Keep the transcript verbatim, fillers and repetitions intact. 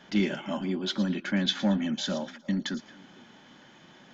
idea how he was going to transform himself into